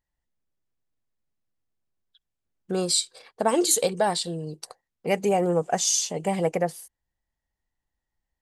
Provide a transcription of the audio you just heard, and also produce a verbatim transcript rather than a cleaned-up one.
ماشي. طب عندي سؤال بقى، عشان بجد يعني ما بقاش جاهله كده في